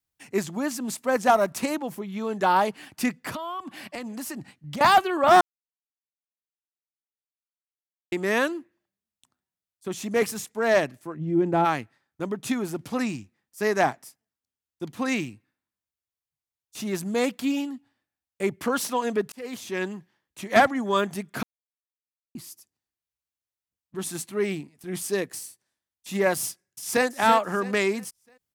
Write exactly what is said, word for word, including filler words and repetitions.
is wisdom spreads out a table for you and I to come and, listen, gather up. Amen? So she makes a spread for you and I. Number two is the plea. Say that. The plea. She is making a personal invitation to everyone to come to the feast. Verses three through six. She has sent out her maids